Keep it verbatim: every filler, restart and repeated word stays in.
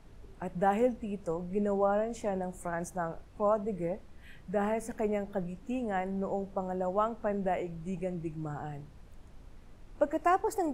At dahil dito, ginawaran siya ng France ng Croix de Guerre dahil sa kanyang kagitingan noong pangalawang pandaigdigang digmaan. Pagkatapos ng